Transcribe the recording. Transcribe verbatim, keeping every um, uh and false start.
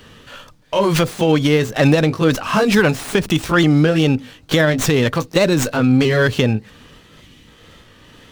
over four years, and that includes one hundred fifty-three million dollars guaranteed. Of course, that is American